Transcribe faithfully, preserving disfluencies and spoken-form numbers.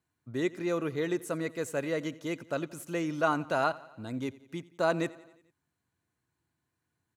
ಬೇಕ್ರಿಯವ್ರು ಹೇಳಿದ್ ಸಮಯಕ್ಕೆ ಸರ್ಯಾಗಿ ಕೇಕ್ ತಲುಪಿಸ್ಲೇ ಇಲ್ಲ ಅಂತ ನಂಗೆ ಪಿತ್ತ ನೆತ್...